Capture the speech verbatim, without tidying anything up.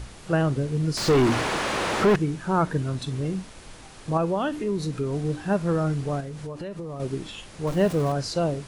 flounder in the sea. Prithee, hearken unto me. My wife Ilsebil will have her own way, whatever I wish, whatever I say.